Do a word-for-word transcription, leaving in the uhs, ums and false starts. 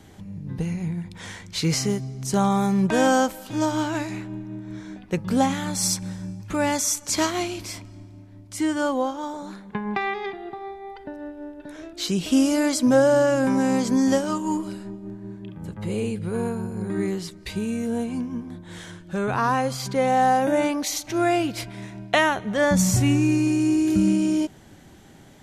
Bear, she sits on the floor, the glass pressed tight to the wall. She hears murmurs low, the paper is peeling, her eyes staring straight at the sea.